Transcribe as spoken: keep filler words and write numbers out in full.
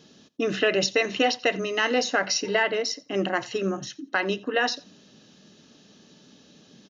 Inflorescencias terminales o axilares, en racimos, panículas